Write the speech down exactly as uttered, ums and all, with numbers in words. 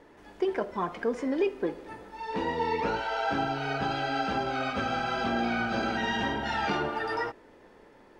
Think of particles in a liquid.